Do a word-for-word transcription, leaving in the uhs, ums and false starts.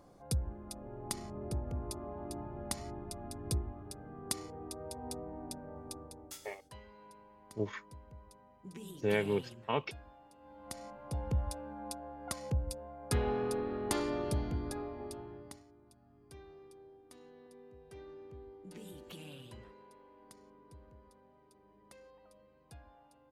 Uff. Sehr gut. Okay.